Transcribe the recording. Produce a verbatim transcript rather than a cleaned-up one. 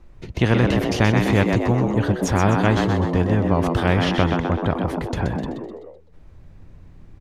Die relativ kleine Fertigung ihrer zahlreichen Modelle war auf drei Standorte aufgeteilt.